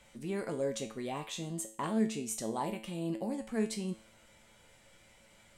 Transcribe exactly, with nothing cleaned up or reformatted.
Severe allergic reactions, allergies to lidocaine or the protein